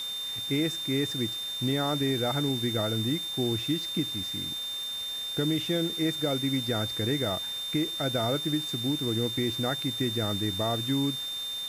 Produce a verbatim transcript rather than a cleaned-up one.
ਇਸ ਕੇਸ ਵਿੱਚ ਨਿਆਂ ਦੇ ਰਾਹ ਨੂੰ ਵਿਗਾੜਨ ਦੀ ਕੋਸ਼ਿਸ਼ ਕੀਤੀ ਸੀ। ਕਮਿਸ਼ਨ ਇਸ ਗੱਲ ਦੀ ਵੀ ਜਾਂਚ ਕਰੇਗਾ ਕਿ ਅਦਾਲਤ ਵਿੱਚ ਸਬੂਤ ਵਜੋਂ ਪੇਸ਼ ਨਾ ਕੀਤੇ ਜਾਣ ਦੇ ਬਾਵਜੂਦ